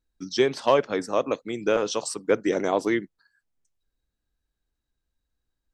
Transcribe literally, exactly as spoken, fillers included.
جيمس هايب هيظهر لك مين ده شخص بجد يعني عظيم.